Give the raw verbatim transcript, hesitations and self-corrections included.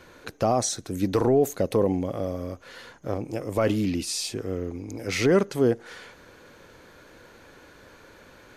Таз – это ведро, в котором э, э, варились э, жертвы.